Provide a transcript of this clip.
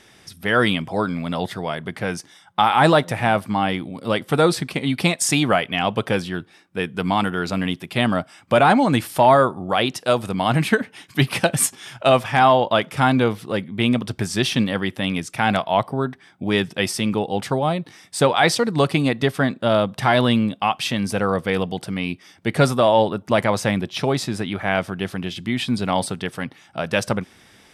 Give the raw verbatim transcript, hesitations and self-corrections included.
It's very important when ultra wide because I, I like to have my like for those who can't you can't see right now because you're the the monitor is underneath the camera, but I'm on the far right of the monitor because of how like kind of like being able to position everything is kind of awkward with a single ultra wide. So I started looking at different uh, tiling options that are available to me because of the all like I was saying the choices that you have for different distributions and also different uh, desktop.